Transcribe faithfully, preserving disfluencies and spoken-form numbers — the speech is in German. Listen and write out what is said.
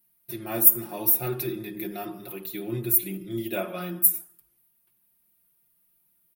Die meisten Haushalte in den genannten Regionen des linken Niederrheins.